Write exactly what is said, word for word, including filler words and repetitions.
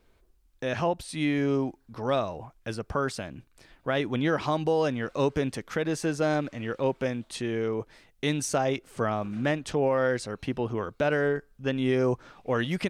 It helps you grow as a person, right? When you're humble and you're open to criticism and you're open to insight from mentors or people who are better than you, or you can